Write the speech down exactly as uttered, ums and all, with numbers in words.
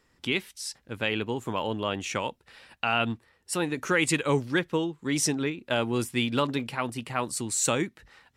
gifts available from our online shop. Um, something that created a ripple recently uh, was the London County Council soap.